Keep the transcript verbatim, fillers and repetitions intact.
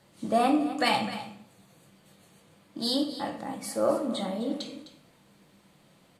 then pen. E आता है, so write